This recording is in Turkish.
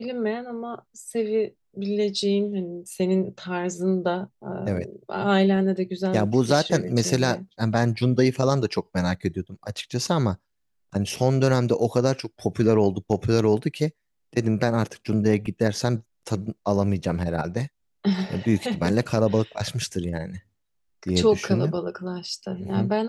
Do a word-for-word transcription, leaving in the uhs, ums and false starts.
bilinmeyen ama sevebileceğin hani senin tarzında Evet. e, ailende de güzel Ya bu zaten pişirebileceğin bir mesela yer. yani ben Cunda'yı falan da çok merak ediyordum açıkçası ama hani son dönemde o kadar çok popüler oldu popüler oldu ki dedim ben artık Cunda'ya gidersem tadını alamayacağım herhalde. E, büyük ihtimalle karabalıklaşmıştır yani diye Çok düşündüm. kalabalıklaştı. Hı Yani hı. ben